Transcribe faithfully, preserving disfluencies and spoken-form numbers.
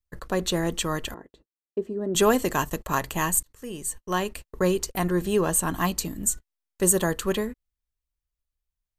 Work by Jared George Art. If you enjoy the Gothic Podcast, please like, rate, and review us on iTunes. Visit our Twitter,